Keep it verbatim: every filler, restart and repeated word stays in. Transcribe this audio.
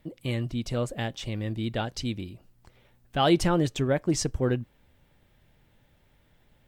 and details at cham m v dot t v. Valuetown is directly supported